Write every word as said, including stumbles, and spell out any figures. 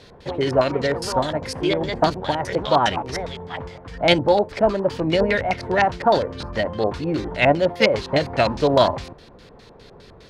is onto their sonic steel tough plastic bodies, and both come in the familiar X-Wrap colors that both you and the fish have come to love.